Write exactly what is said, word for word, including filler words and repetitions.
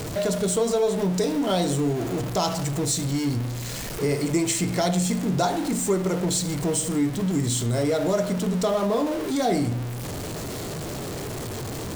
Que as pessoas elas não têm mais o, o tato de conseguir é, identificar a dificuldade que foi para conseguir construir tudo isso, né? E agora que tudo está na mão, e aí?